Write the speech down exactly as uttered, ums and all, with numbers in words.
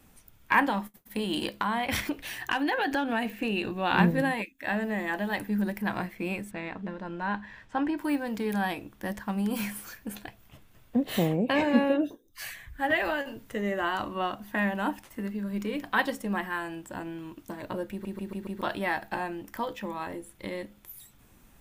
And our feet. I I've never done my feet, but I feel Mm. like I don't know. I don't like people looking at my feet, so I've never done that. Some people even do like their tummies. It's like, Okay. um, I don't want to do that, but fair enough to the people who do. I just do my hands and like other people, people, people, people. But yeah, um, culture-wise, it's